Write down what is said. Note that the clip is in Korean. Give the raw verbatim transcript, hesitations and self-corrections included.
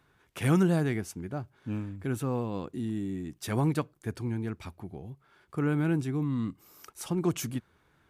개헌을 해야 되겠습니다. 음. 그래서 이 제왕적 대통령제를 바꾸고 그러려면은 지금 선거 주기